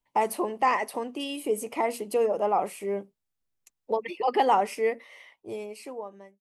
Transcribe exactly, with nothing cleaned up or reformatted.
哎，从大从第一学期开始就有的老师，我们有个老师，也是我们